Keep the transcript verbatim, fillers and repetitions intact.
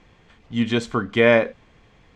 you just forget